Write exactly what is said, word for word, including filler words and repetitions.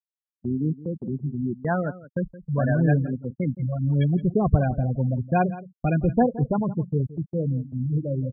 Y esto, pero es limitado, bueno, bueno, muchos temas para, para conversar. Para empezar, estamos este, en música de